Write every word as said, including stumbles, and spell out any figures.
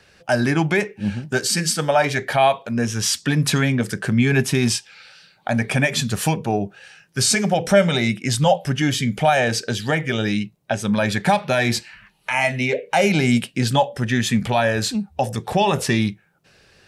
a little bit, mm-hmm. that since the Malaysia Cup and there's a splintering of the communities and the connection to football, the Singapore Premier League is not producing players as regularly as the Malaysia Cup days, and the A-League is not producing players mm. of the quality